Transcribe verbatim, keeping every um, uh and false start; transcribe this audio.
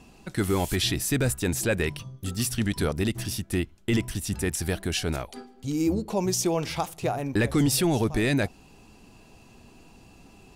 que veut empêcher Sebastian Sladek du distributeur d'électricité Elektrizitätswerke Schönau. La Commission européenne a